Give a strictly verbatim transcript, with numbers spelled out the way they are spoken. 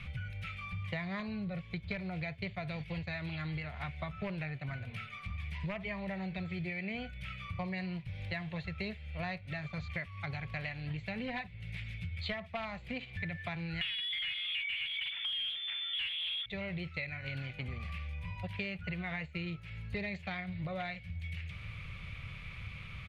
Jangan berpikir negatif ataupun saya mengambil apapun dari teman-teman. Buat yang udah nonton video ini, komen yang positif, like dan subscribe agar kalian bisa lihat siapa sih kedepannya muncul di channel ini videonya. Oke, terima kasih. See you next time. Bye bye.